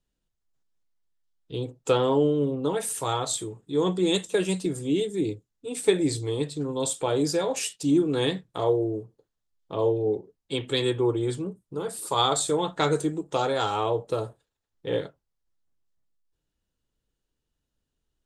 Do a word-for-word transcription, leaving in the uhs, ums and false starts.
Então, não é fácil. E o ambiente que a gente vive, infelizmente, no nosso país é hostil, né, ao, ao empreendedorismo. Não é fácil, é uma carga tributária alta. É,